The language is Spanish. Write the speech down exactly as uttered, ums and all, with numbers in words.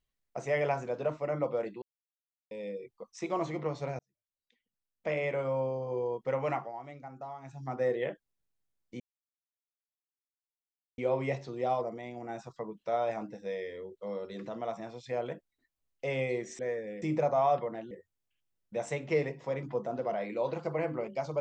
hacía que las asignaturas fueran lo peor. Y tú, eh, co- sí conocí que profesores así, pero, pero bueno, como a mí me encantaban esas materias, yo había estudiado también en una de esas facultades antes de orientarme a las ciencias sociales, eh, se- sí trataba de ponerle, de hacer que fuera importante para él. Lo otro es que, por ejemplo, en el caso